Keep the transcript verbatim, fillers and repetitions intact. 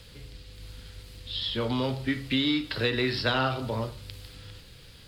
Sur mon pupitre et les arbres,